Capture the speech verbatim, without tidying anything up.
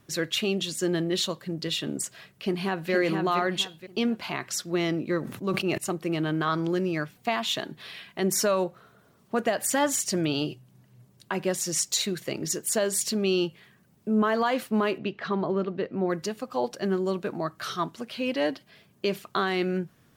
or changes in initial conditions can have very can have large have very impacts when you're looking at something in a nonlinear fashion. And so what that says to me, I guess, is two things. It says to me, my life might become a little bit more difficult and a little bit more complicated if I'm